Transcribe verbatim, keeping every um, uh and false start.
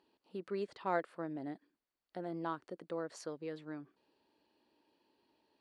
He breathed hard for a minute, and then knocked at the door of Sylvia's room.